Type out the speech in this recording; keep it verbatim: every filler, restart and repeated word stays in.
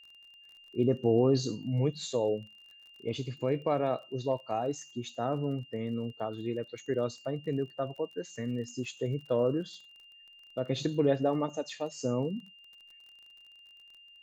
e depois muito sol. E a gente foi para os locais que estavam tendo um caso de leptospirose para entender o que estava acontecendo nesses territórios, para que a gente pudesse dar uma satisfação